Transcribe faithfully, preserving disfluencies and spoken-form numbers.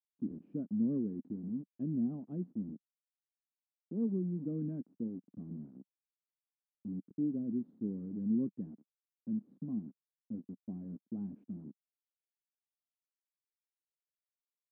You have shut Norway to me, and now Iceland. Where will you go next, old comrade?" And he pulled out his sword and looked at it, and smiled as the fire flashed on it.